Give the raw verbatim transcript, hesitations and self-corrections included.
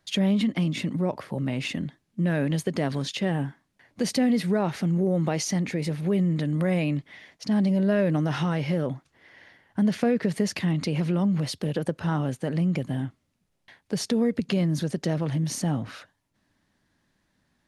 strange and ancient rock formation known as the Devil's Chair. The stone is rough and worn by centuries of wind and rain, standing alone on the high hill, and the folk of this county have long whispered of the powers that linger there. The story begins with the devil himself.